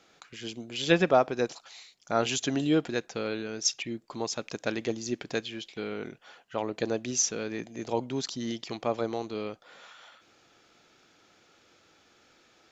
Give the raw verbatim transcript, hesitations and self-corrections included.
Je ne sais pas, peut-être un juste milieu, peut-être euh, si tu commences à peut-être à légaliser peut-être juste le, le- genre le cannabis, euh, des, des drogues douces qui qui ont pas vraiment de...